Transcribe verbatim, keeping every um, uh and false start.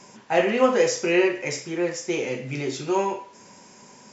I really want to experience experience stay at village you know